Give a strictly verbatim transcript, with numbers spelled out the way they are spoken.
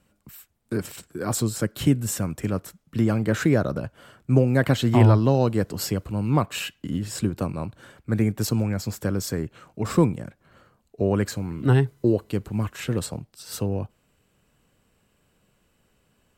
alltså så här kidsen till att bli engagerade. Många kanske gillar ja. laget och ser på någon match i slutändan, men det är inte så många som ställer sig och sjunger och liksom Nej. åker på matcher och sånt. Så